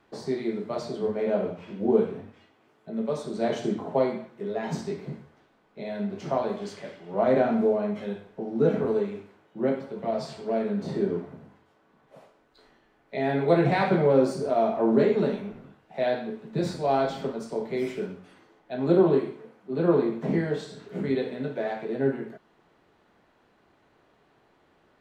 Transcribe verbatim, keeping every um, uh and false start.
city, the buses were made out of wood, and the bus was actually quite elastic, and the trolley just kept right on going, and it literally ripped the bus right in two. And what had happened was uh, a railing had dislodged from its location and literally, literally pierced Frida in the back. It entered